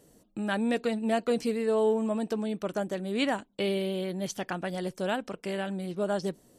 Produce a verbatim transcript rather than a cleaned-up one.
a mí me, me ha coincidido un momento muy importante en mi vida, eh, en esta campaña electoral, porque eran mis bodas de